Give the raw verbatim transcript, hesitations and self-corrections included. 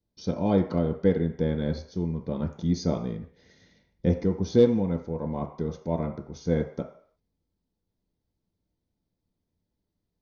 se aika on jo perinteinen ja sitten sunnuntaina kisa, niin ehkä joku semmoinen formaatti olisi parempi kuin se, että